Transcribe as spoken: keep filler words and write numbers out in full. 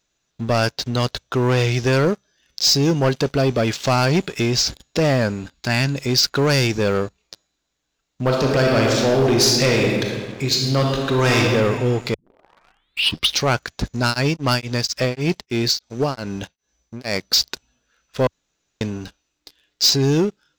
but not greater. two multiplied by five is ten. ten is greater. Multiplied by four is eight. Is not greater. Okay. Subtract nine minus eight is one. Next. fourteen. two